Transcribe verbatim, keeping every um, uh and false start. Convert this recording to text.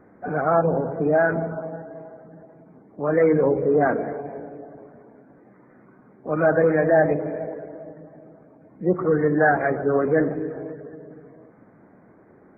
نهاره صيام وليله قيام، وما بين ذلك ذكر لله عز وجل